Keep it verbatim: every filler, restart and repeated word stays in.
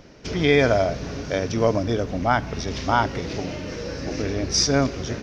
Vieira, é, de igual maneira com o M A C, presidente M A C, com o presidente Santos.